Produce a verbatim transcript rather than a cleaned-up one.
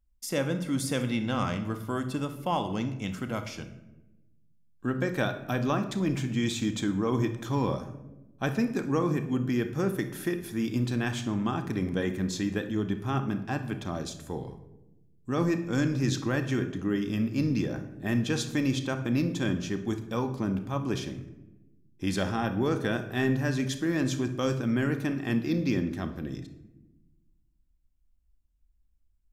seven through seventy-nine refer to the following introduction. Rebecca, I'd like to introduce you to Rohit Kaur. I think that Rohit would be a perfect fit for the international marketing vacancy that your department advertised for. Rohit earned his graduate degree in India and just finished up an internship with Elkland Publishing. He's a hard worker and has experience with both American and Indian companies.